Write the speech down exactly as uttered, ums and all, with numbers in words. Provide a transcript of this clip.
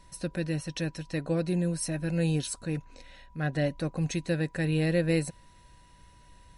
devetsto pedeset četvrte. godine u Severnoj Irskoj, mada je tokom čitave karijere vezan